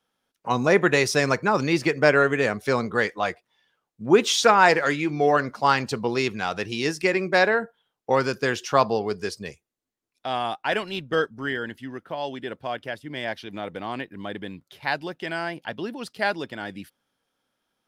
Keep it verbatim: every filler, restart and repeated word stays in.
on Labor Day saying like, no, the knee's getting better every day. I'm feeling great. Like, which side are you more inclined to believe now, that he is getting better or that there's trouble with this knee? Uh, I don't need Bert Breer. And if you recall, we did a podcast. You may actually have not have been on it. It might have been Kadlick and I. I believe it was Kadlick and I, the